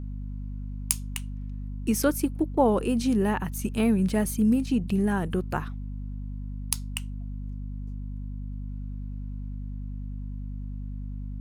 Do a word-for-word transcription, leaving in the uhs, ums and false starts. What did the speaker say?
Ìsọtipúpọ̀ èjìlá àti ẹ̀rin já sí méjìdínláàádọ́ta.